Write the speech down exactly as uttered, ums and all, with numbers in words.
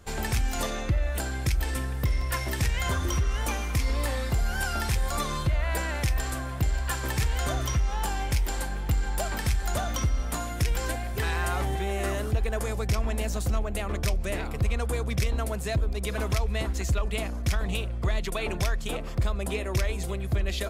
We're going, there's no slowing down to go back. And thinking of where we've been, no one's ever been given a roadmap. Say slow down, turn here, graduate and work here. Come and get a raise when you finish up